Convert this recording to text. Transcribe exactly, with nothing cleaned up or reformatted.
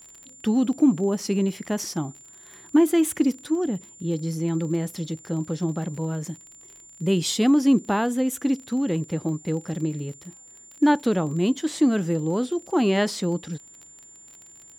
tudo com boa significação. Mas a escritura, ia dizendo o mestre de campo João Barbosa. Deixemos em paz a escritura, interrompeu o carmelita. Naturalmente o senhor Veloso conhece outros